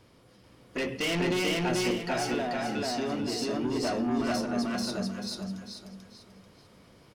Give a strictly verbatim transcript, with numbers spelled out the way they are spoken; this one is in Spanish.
pretende acercar la visión de salud aún más a las personas.